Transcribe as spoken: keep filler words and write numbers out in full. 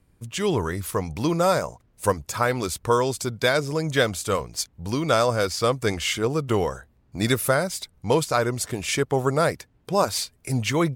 Jewelry from Blue Nile. From timeless pearls to dazzling gemstones, Blue Nile has something she'll adore. Need it fast? Most items can ship overnight. Plus, enjoy